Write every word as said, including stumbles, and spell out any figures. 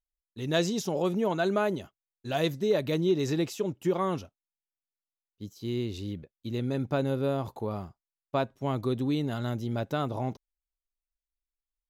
Les nazis sont revenus en Allemagne. L'A F D a gagné les élections de Thuringe. Pitié, Gib, il est même pas neuf heures, quoi. Pas de point Godwin un lundi matin de rentre.